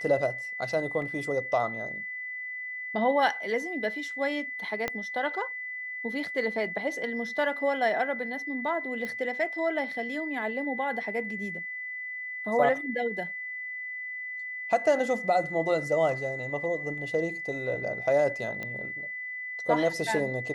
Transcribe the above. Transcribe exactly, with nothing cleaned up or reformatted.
اختلافات عشان يكون في شوية طعم يعني. ما هو لازم يبقى فيه شوية حاجات مشتركة وفي اختلافات، بحيث المشترك هو اللي هيقرب الناس من بعض، والاختلافات هو اللي هيخليهم يعلموا بعض حاجات جديدة. فهو صح. لازم ده وده. حتى أنا أشوف بعد موضوع الزواج يعني المفروض أن شريكة ال- الحياة يعني تكون صح نفس الشيء، فعلا. إنك